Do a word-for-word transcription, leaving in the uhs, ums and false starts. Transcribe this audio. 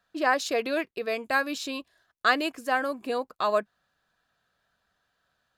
ह्या शॅड्युल्ड इव्हँटाविशीं आनीक जाणून घेवंक आवट